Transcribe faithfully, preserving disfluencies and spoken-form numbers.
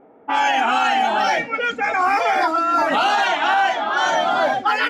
हाय हाय हाय हाय हाय हाय